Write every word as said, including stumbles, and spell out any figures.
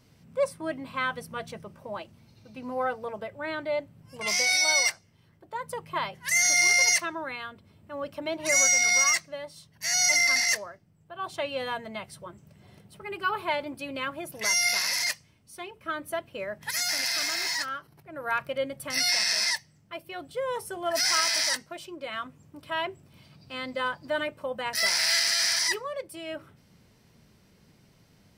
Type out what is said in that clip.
This wouldn't have as much of a point. It would be more a little bit rounded, a little bit lower. But that's okay, because we're going to come around, and when we come in here, we're going to rock this and come forward. But I'll show you that on the next one. So we're going to go ahead and do now his left side. Same concept here. We're going to come on the top. We're going to rock it into ten seconds. I feel just a little pop as I'm pushing down, okay? And uh, then I pull back up. You want to do